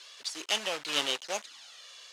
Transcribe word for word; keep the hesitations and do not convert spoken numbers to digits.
It's the EndoDNA collector.